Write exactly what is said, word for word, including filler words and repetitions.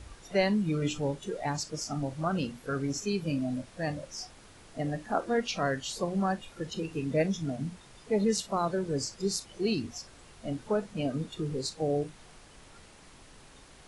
than usual to ask a sum of money for receiving an apprentice, and the cutler charged so much for taking Benjamin that his father was displeased, and put him to his old